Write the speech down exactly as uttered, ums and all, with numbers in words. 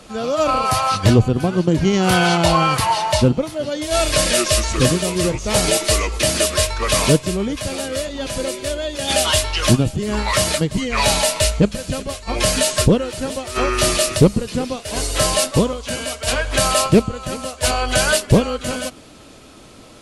De los hermanos Mejía, del profe Bayer, de una libertad, de Chololita la bella, pero qué bella, Dinastía Mejía, siempre chamba, oh, puro chamba, oh, siempre chamba, oh, puro chamba, siempre chamba, puro chamba.